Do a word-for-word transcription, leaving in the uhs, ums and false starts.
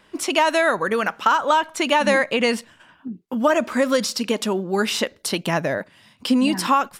together or we're doing a potluck together. Mm-hmm. It is what a privilege to get to worship together. Can you yeah. talk